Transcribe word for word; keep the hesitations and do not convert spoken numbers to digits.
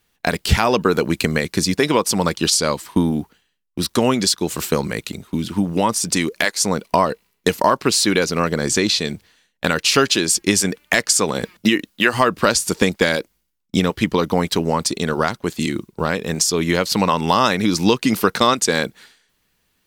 at a caliber that we can make. Because you think about someone like yourself who who's going to school for filmmaking, who's who wants to do excellent art. If our pursuit as an organization and our churches isn't excellent, you're, you're hard pressed to think that, you know, people are going to want to interact with you, right? And so you have someone online who's looking for content.